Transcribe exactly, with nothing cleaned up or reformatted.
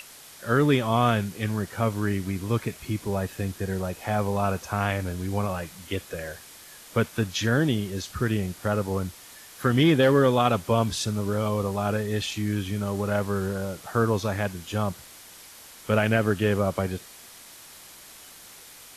early on in recovery, we look at people, I think, that are like have a lot of time and we want to like get there. But the journey is pretty incredible. And for me, there were a lot of bumps in the road, a lot of issues, you know, whatever, uh, hurdles I had to jump. But I never gave up. I just